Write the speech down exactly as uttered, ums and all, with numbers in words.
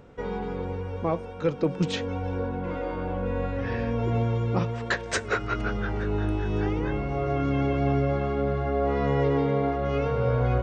माफ कर दो मुझे, माफ कर दो।